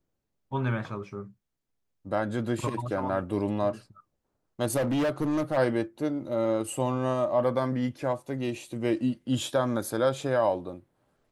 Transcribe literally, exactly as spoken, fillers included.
Onu demeye çalışıyorum. Bence dış Programı devam etkenler, durumlar. etmesi. Mesela bir yakınını kaybettin, e, sonra aradan bir iki hafta geçti ve i- işten mesela şey aldın.